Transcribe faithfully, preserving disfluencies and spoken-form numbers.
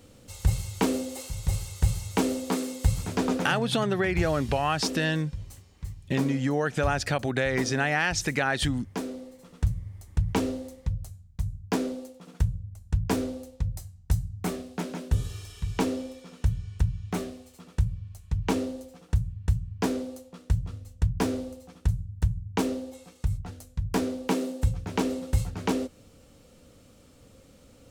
I was on the radio in Boston, in New York the last couple of days, and I asked the guys who